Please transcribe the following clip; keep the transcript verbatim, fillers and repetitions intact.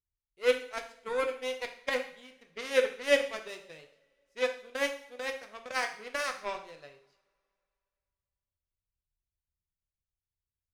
एक स्टोर में एक गीत बेर बेर बजैत अछि से सुनैत सुनैत हमरा घृणा भऽ गेल अछि।